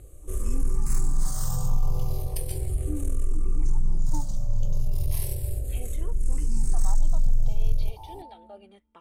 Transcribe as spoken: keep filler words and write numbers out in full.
제주? 우리 진짜 많이 갔는데 제주는 안 가긴 했다.